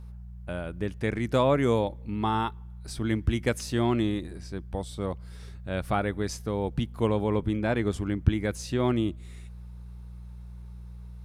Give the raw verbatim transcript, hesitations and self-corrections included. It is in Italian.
eh, del territorio, ma sulle implicazioni, se posso eh, fare questo piccolo volo pindarico, sulle implicazioni